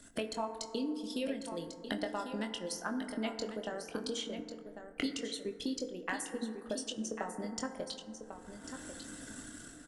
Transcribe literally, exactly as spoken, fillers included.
They talked incoherently and about matters unconnected with our condition. Peters repeatedly asking questions about Nantucket.